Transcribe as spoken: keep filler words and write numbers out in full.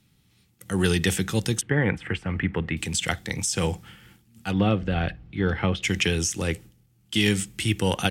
a really difficult experience for some people deconstructing. So I love that your house churches like give people a